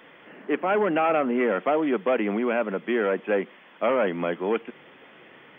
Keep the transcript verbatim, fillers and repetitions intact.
If I were not on the air, if I were your buddy and we were having a beer, I'd say, all right, Michael, what's the